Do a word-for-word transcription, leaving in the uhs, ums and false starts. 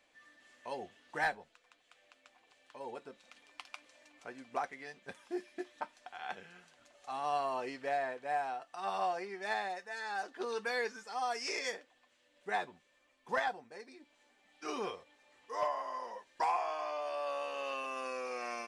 Oh, grab him. Oh, what the? How you block again? Oh, he mad now. Oh, he mad now. Cool nurses. Oh, yeah. Grab him. Grab him, baby. Ugh.